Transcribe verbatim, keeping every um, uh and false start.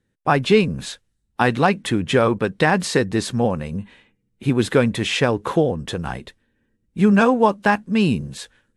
By jings, I'd like to, Joe, but Dad said this morning he was going to shell corn tonight. You know what that means.